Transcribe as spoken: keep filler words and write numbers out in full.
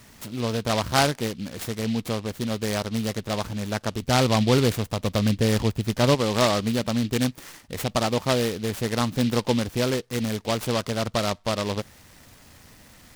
Lo de trabajar, que sé que hay muchos vecinos de Armilla que trabajan en la capital, van, vuelve, eso está totalmente justificado, pero claro, Armilla también tiene esa paradoja de, de ese gran centro comercial en el cual se va a quedar para, para los